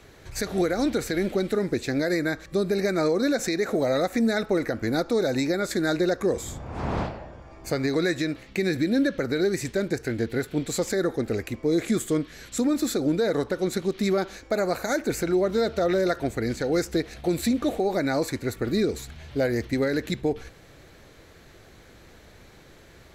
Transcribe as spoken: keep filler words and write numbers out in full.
Se jugará un tercer encuentro en Pechanga Arena, donde el ganador de la serie jugará la final por el campeonato de la Liga Nacional de Lacrosse. San Diego Legend, quienes vienen de perder de visitantes treinta y tres puntos a cero contra el equipo de Houston, suman su segunda derrota consecutiva para bajar al tercer lugar de la tabla de la Conferencia Oeste con cinco juegos ganados y tres perdidos. La directiva del equipo